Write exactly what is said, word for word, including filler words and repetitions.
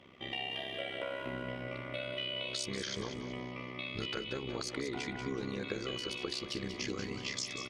Смешно, но тогда в Москве я чуть было не оказался спасителем человечества.